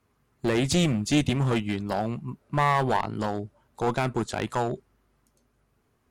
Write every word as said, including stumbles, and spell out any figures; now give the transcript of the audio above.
你知唔知點去元朗媽環路嗰間缽仔糕